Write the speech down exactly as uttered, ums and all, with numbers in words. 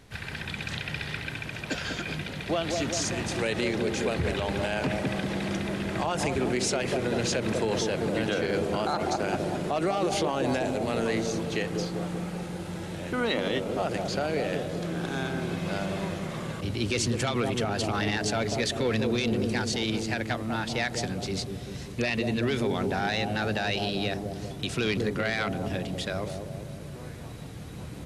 Once it's, it's ready, which won't be long now, I think it'll be safer than a seven forty-seven, don't you? I think so. I'd rather fly in that than one of these jets. Really? I think so, yeah. Uh, he, he gets into trouble if he tries flying outside because he gets caught in the wind and he can't see. He's had a couple of nasty accidents. He's, he landed in the river one day, and another day he, uh, he flew into the ground and hurt himself.